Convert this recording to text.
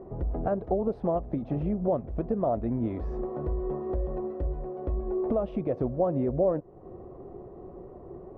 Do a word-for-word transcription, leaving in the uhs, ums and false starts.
and all the smart features you want for demanding use. Plus, you get a one-year warranty